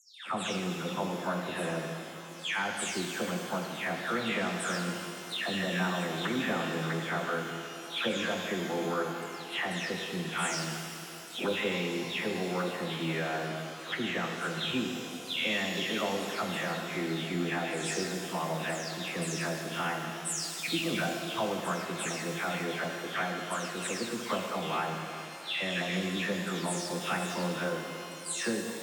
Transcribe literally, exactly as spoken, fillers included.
companies in the global market that have advocated so much quantity capture in downturns, and then not only rebounded and recovered, but eventually were worth ten, fifteen times what they were worth in the uh, pre-downturn peak. And it always comes down to, do you have a business model that can stand the test of time? Speaking of that, public markets and how they affect the private markets, so this is personal life. And I mean, you've been through multiple cycles of just